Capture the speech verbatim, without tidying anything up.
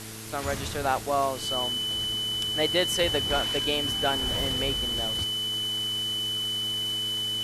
It's not register that well, so they did say the gu the game's done in making those.